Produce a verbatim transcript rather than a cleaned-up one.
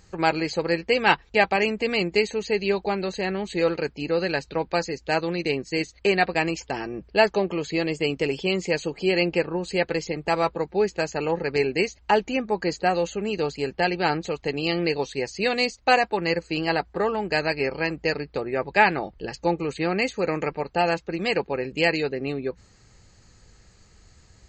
informarles sobre el tema, que aparentemente sucedió cuando se anunció el retiro de las tropas estadounidenses en Afganistán. Las conclusiones de inteligencia sugieren que Rusia presentaba propuestas a los rebeldes, al tiempo que Estados Unidos y el Talibán sostenían negociaciones para poner fin a la prolongada guerra en territorio afgano. Las conclusiones fueron reportadas primero por el diario The New York